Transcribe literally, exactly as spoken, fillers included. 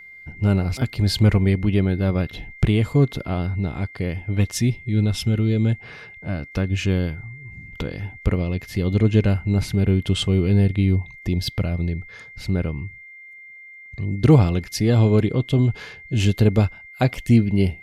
na nás, akým smerom jej budeme dávať priechod a na aké veci ju nasmerujeme. Takže to je prvá lekcia od Rogera. Nasmeruj tú svoju energiu tým správnym smerom. Druhá lekcia hovorí o tom, že treba aktívne